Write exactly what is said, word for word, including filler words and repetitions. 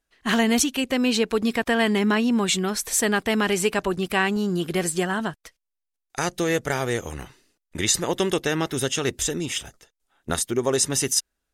Ale neříkejte mi, že podnikatelé nemají možnost se na téma rizika podnikání nikde vzdělávat. A to je právě ono. Když jsme o tomto tématu začali přemýšlet, nastudovali jsme si